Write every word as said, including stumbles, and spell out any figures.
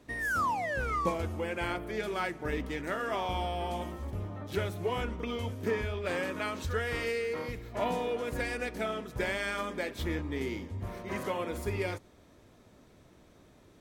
But when I feel like breaking her off, just one blue pill and I'm straight. Oh, when Santa comes down that chimney, he's gonna see us.